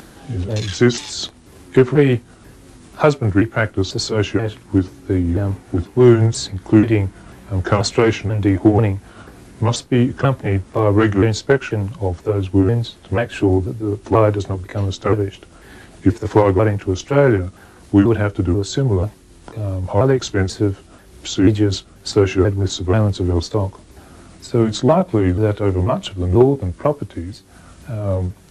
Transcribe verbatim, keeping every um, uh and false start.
exists. Every husbandry practice associated with the um, with wounds, including um, castration and dehorning, must be accompanied by a regular inspection of those wounds to make sure that the fly does not become established. If the fly got into Australia, we would have to do a similar, um, highly expensive procedures associated with surveillance of our stock. So it's likely that over much of the northern properties, um,